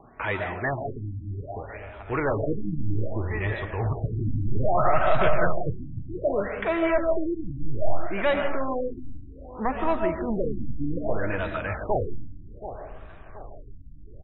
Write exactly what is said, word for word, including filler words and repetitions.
階段をね、俺らはゴリラね、ちょっと思って一回やって意外とますます行くんだよね、なんかね。